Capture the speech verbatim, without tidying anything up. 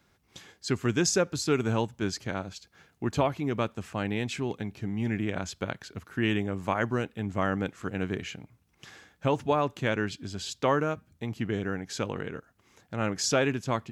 So for this episode of the Health Bizcast, we're talking about the financial and community aspects of creating a vibrant environment for innovation. Health Wildcatters is a startup, incubator, and accelerator, and I'm excited to talk to